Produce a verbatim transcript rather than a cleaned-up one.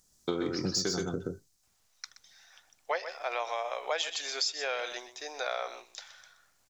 euh, Instagram un peu. Oui, alors euh, ouais, j'utilise aussi euh, LinkedIn. Euh,